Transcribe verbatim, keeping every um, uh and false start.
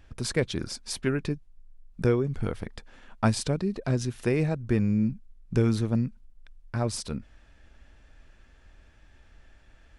The sketches, spirited though imperfect, I studied as if they had been those of an Allston.